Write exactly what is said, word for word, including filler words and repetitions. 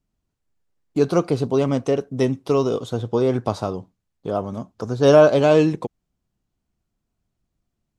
y otro que se podía meter dentro de, o sea, se podía ir el pasado, digamos, ¿no? Entonces era, era el